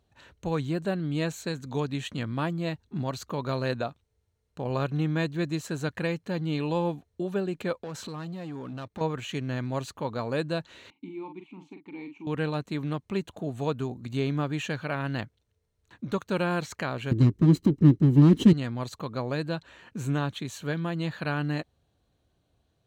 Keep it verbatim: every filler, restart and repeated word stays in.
po jedan mjesec godišnje manje morskoga leda. Polarni medvjedi se za kretanje i lov uvelike oslanjaju na površine morskoga leda i obično se kreću u relativno plitku vodu gdje ima više hrane. doktor Ars kaže da postupno povlačenje morskoga leda znači sve manje hrane